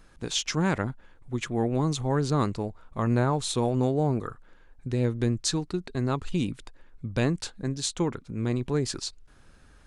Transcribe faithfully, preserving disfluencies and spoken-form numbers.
The strata, which were once horizontal, are now so no longer. They have been tilted and upheaved, bent and distorted in many places.